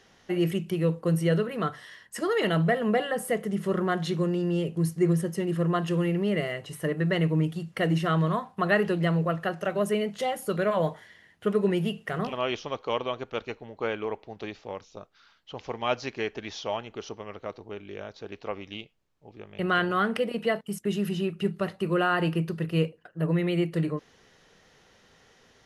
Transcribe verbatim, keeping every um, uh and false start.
dei fritti che ho consigliato prima. Secondo me una bella- un bel set di formaggi con i miei, gus- degustazioni di formaggio con il miele ci starebbe bene come chicca, diciamo, no? Magari togliamo qualche altra cosa in eccesso, però proprio come chicca, No, no? no, io sono d'accordo anche perché comunque è il loro punto di forza. Sono formaggi che te li sogni in quel supermercato quelli, eh, cioè li trovi lì, E ma hanno ovviamente. anche dei piatti specifici più particolari che tu, perché da come mi hai detto li